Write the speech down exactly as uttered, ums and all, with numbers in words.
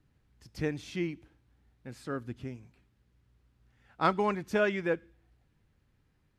to tend sheep and serve the King. I'm going to tell you that